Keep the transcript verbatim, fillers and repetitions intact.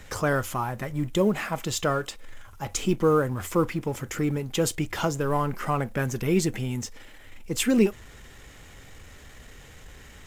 clarify that you don't have to start a taper and refer people for treatment just because they're on chronic benzodiazepines. It's really